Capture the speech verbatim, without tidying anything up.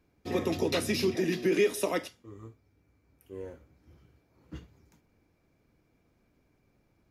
Quand ton compte assez chaud, t'es libéré, ressort à qui? Yeah.